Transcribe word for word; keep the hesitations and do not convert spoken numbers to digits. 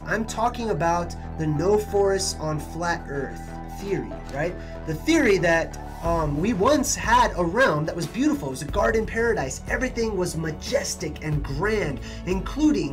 I'm talking about the no forest on flat earth theory, right? The theory that um, we once had a realm that was beautiful. It was a garden paradise. Everything was majestic and grand, including